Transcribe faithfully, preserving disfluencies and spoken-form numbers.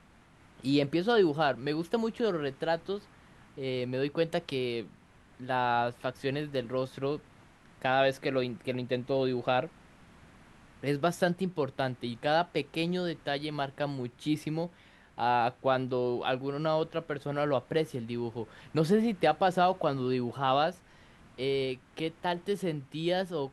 Y empiezo a dibujar. Me gusta mucho los retratos. Eh, me doy cuenta que las facciones del rostro, cada vez que lo, in- que lo intento dibujar, es bastante importante y cada pequeño detalle marca muchísimo a cuando alguna otra persona lo aprecia el dibujo. No sé si te ha pasado cuando dibujabas, eh, qué tal te sentías o